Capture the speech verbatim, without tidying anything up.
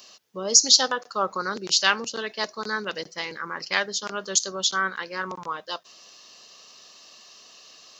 باعث می‌شود کارکنان بیشتر مشارکت کنند و بهترین عملکردشان را داشته باشند اگر ما مؤدب